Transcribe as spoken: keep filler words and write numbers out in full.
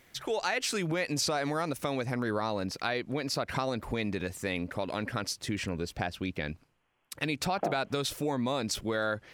It's cool. I actually went and saw, and we're on the phone with Henry Rollins. I went and saw Colin Quinn did a thing called Unconstitutional this past weekend. And he talked about those four months where